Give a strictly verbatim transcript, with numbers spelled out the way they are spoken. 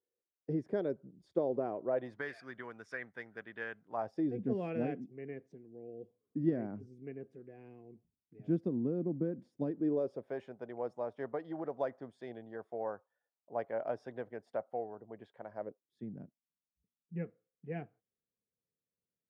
he's kind of stalled out, right? He's basically doing the same thing that he did last season. I think just a lot of that's minutes and roll. Yeah. Right? His minutes are down. Yeah. Just a little bit, slightly less efficient than he was last year, but you would have liked to have seen in year four like a, a significant step forward, and we just kind of haven't seen that. Yep. Yeah.